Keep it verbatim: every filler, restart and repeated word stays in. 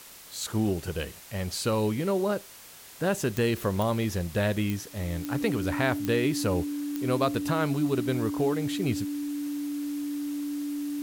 school today. And so, you know what? That's a day for mommies and daddies, and I think it was a half day, so, you know, about the time we would have been recording, she needs to